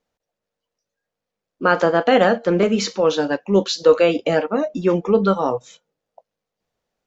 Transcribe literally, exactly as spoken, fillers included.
Matadepera també disposa de clubs d'hoquei herba i un club de golf.